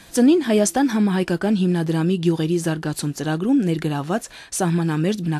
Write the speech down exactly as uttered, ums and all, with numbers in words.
Ծնին Հայաստան համահայկական հիմնադրամի գյուղերի զարգացում ծրագրում ներգրավված սահմանամերձ